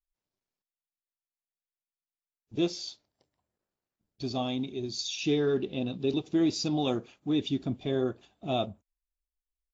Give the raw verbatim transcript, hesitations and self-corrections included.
This design is shared, and they look very similar if you compare uh,